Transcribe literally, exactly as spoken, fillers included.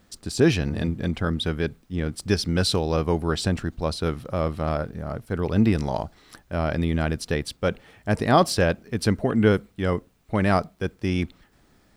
decision in, in terms of it, you know, its dismissal of over a century plus of, of uh, uh, federal Indian law uh, in the United States. But at the outset, it's important to, you know, point out that the